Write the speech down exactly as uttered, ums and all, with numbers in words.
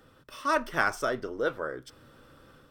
podcasts I delivered.